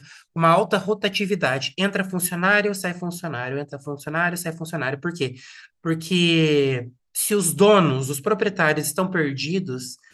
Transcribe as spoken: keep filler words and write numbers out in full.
uma alta rotatividade. Entra funcionário, sai funcionário, entra funcionário, sai funcionário. Por quê? Porque se os donos, os proprietários estão perdidos,